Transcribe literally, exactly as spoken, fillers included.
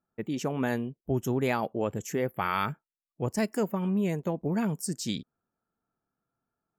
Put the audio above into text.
弟兄们补足了我的缺乏，我在各方面都不让自己